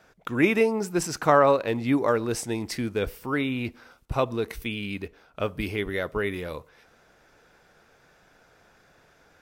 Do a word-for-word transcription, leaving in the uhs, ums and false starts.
Greetings, this is Carl, and you are listening to the free public feed of Behavior Gap Radio.